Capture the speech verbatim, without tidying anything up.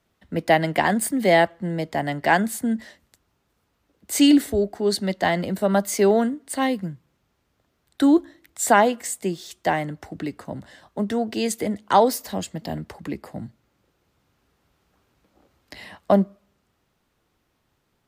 mit deinen ganzen Werten, mit deinem ganzen Zielfokus, mit deinen Informationen zeigen. Du zeigst dich deinem Publikum und du gehst in Austausch mit deinem Publikum. Und